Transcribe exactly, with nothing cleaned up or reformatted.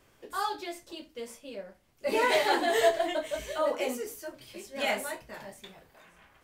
It's I'll just keep this here. Yeah. Oh, this is so cute. Really, yes. I like that.